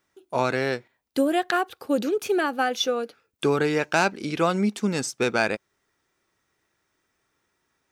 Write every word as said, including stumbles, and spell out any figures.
آره. دوره قبل کدوم تیم اول شد؟ دوره قبل ایران میتونست ببره.